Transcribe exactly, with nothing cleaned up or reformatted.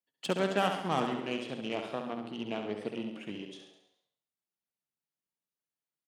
Tybed gall Mali wneud hynny a Charmangi newydd yr un pryd?